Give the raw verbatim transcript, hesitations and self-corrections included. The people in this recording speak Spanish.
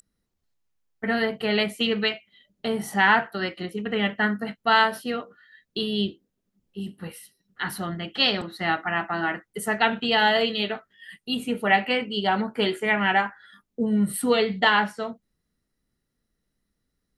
Pero ¿de qué le sirve? Exacto, ¿de qué le sirve tener tanto espacio y, y pues, ¿a son de qué? O sea, para pagar esa cantidad de dinero. Y si fuera que, digamos, que él se ganara un sueldazo,